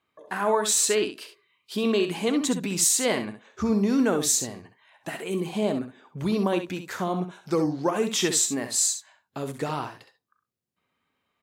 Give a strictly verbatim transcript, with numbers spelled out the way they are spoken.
our sake. He made him to be sin who knew no sin, that in him we might become the righteousness of God.